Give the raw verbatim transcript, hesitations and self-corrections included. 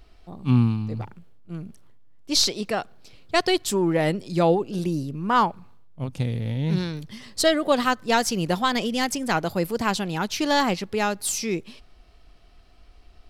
嗯，对吧？嗯，第十一个，要对主人有礼貌。OK， 嗯，所以如果他邀请你的话呢，一定要尽早的回复他说你要去了还是不要去。